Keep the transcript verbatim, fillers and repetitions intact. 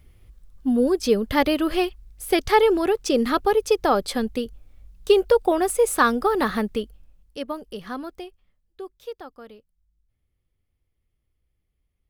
ମୁଁ ଯେଉଁଠାରେ ରୁହେ, ସେଠାରେ ମୋର ଚିହ୍ନାପରିଚିତ ଅଛନ୍ତି, କିନ୍ତୁ କୌଣସି ସାଙ୍ଗ ନାହାନ୍ତି, ଏବଂ ଏହା ମୋତେ ଦୁଃଖିତ କରେ।